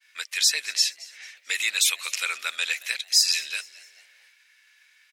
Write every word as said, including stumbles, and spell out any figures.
Ettirseydiniz, Medine sokaklarında melekler sizinle